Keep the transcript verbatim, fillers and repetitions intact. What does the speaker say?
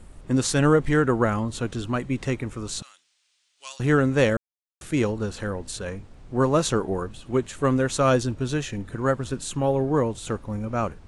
In the center appeared a round, such as might be taken for the sun, while here and there, field, as heralds say, were lesser orbs, which from their size and position could represent smaller worlds circling about it.